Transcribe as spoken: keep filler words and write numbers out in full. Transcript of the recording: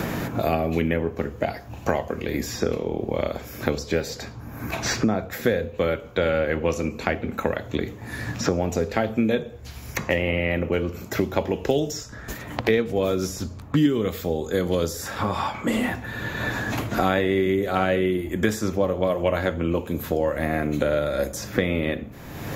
Uh, we never put it back properly, so uh, it was just snug fit, but uh, it wasn't tightened correctly. So once I tightened it and went through a couple of pulls, it was beautiful. It was, oh man, I I this is what what, what I have been looking for, and uh, it's fan